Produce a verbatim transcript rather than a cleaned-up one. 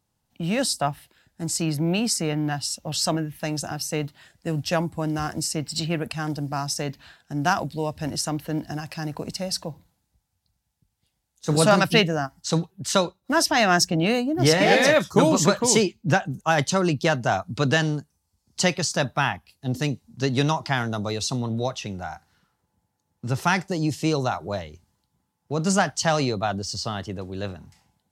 your stuff and sees me saying this or some of the things that I've said, they'll jump on that and say, did you hear what Camden Barr said? And that'll blow up into something and I can't go to Tesco. So, what so I'm afraid you, of that. So, so and that's why I'm asking you. You're not yeah, scared. Yeah, of course. No, but, but see, that I totally get that. But then take a step back and think that you're not Karen Dunbar, you're someone watching that. The fact that you feel that way, what does that tell you about the society that we live in?